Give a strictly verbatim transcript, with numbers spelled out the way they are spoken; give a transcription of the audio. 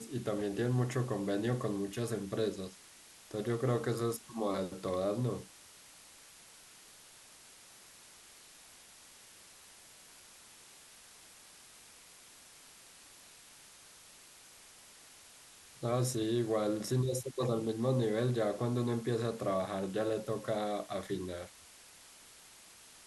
y también tienen mucho convenio con muchas empresas. Entonces yo creo que eso es como de todas, ¿no? Ah, sí, igual si no estamos al mismo nivel, ya cuando uno empieza a trabajar ya le toca afinar.